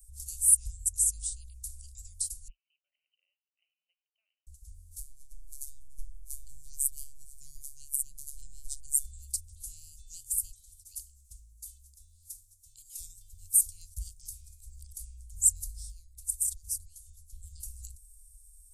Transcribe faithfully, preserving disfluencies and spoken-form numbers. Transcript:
play sounds associated with the other two lightsaber edges. And lastly, the third lightsaber image is going to play lightsaber three. And now, let's give the app a whirl. So here is the start screen when you click.